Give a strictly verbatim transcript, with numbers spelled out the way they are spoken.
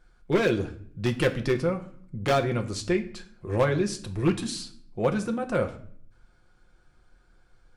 Well, decapitator, guardian of the state, royalist, Brutus, what is the matter?